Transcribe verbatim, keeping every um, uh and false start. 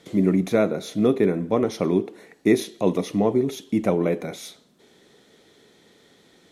minoritzades no tenen bona salut és el dels mòbils i tauletes.